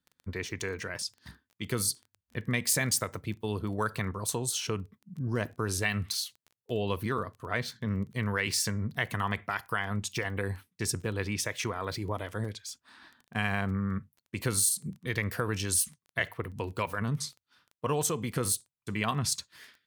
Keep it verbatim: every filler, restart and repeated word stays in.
issue to address, because it makes sense that the people who work in Brussels should represent all of Europe, right? In in race and economic background, gender, disability, sexuality, whatever it is. Um, because it encourages equitable governance, but also because, to be honest,